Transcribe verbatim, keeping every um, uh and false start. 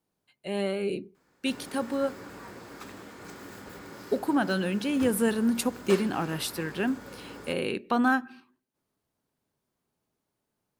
Eee, bir kitabı okumadan önce yazarını çok derin araştırırım. Eee, bana